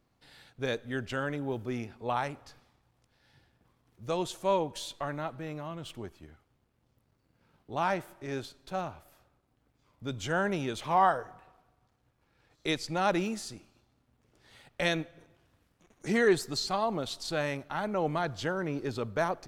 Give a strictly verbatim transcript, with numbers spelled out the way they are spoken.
that your journey will be light. Those folks are not being honest with you. Life is tough. The journey is hard. It's not easy. And here is the psalmist saying, I know my journey is about